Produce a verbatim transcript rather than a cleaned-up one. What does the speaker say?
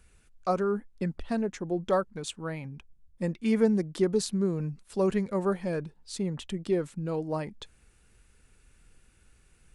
Utter, impenetrable darkness reigned, and even the gibbous moon floating overhead seemed to give no light.